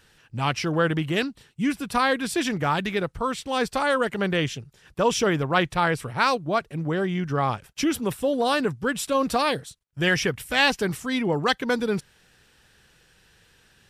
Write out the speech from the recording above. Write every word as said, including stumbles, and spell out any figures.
Not sure where to begin? Use the Tire Decision Guide to get a personalized tire recommendation. They'll show you the right tires for how, what, and where you drive. Choose from the full line of Bridgestone tires. They're shipped fast and free to a recommended... Ins-